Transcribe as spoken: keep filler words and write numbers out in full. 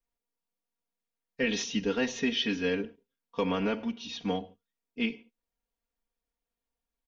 Elle s'y dressait chez elle comme un aboutissement, et